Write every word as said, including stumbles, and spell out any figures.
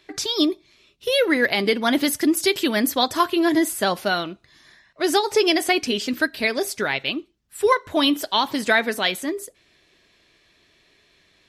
thirteen, he rear-ended one of his constituents while talking on his cell phone, resulting in a citation for careless driving, four points off his driver's license,